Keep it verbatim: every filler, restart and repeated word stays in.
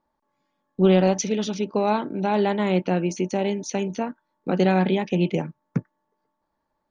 Gure ardatz filosofikoa da lana eta bizitzaren zaintza bateragarriak egitea.